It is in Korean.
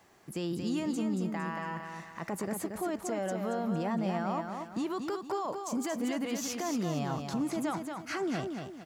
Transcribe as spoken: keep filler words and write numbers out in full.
제이 이은지입니다. 아까 제가 스포했죠, 여러분. 미안해요. 이 부 끝곡 진짜 들려드릴 시간이에요. 김세정, 항해.